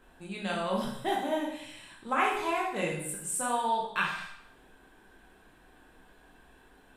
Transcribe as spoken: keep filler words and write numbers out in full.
You know, life happens. So I,